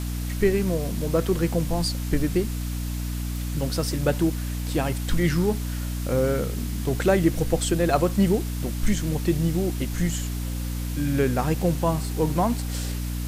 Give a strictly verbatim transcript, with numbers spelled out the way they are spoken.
récupérer mon, mon bateau de récompense P V P. Donc ça c'est le bateau qui arrive tous les jours. Euh, donc là il est proportionnel à votre niveau. Donc plus vous montez de niveau et plus le, la récompense augmente.